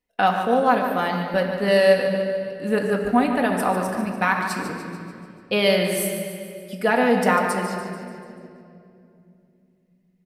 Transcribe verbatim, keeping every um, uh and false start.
A whole lot of fun, but the the the point that I was always coming back to is you gotta adapt it